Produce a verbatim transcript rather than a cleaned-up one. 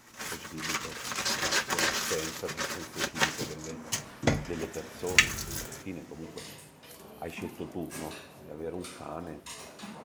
conoscenza del senso civico delle, delle persone. Alla fine comunque hai scelto tu, no? Di avere un cane